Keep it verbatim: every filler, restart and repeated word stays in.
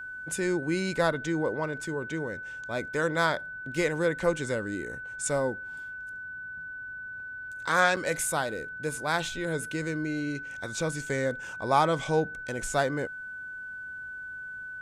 two, we got to do what one and two are doing. Like, they're not getting rid of coaches every year. So I'm excited. This last year has given me, as a Chelsea fan, a lot of hope and excitement.